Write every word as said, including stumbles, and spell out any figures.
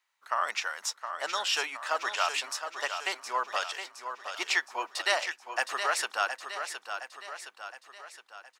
car insurance, car insurance, and they'll show you coverage options you coverage that fit your budget. Your budget. Get your quote today at progressive dot com.